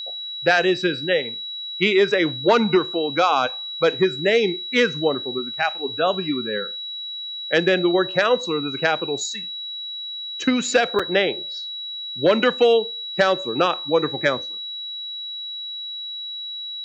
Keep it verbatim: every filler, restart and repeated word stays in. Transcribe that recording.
That is his name. He is a wonderful God, but his name is wonderful. There's a capital W there. And then the word Counselor, there's a capital C. Two separate names. Wonderful Counselor, not Wonderful Counselor.